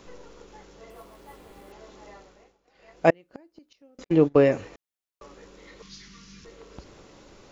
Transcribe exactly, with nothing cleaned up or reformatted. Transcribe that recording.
А река течет в любэ.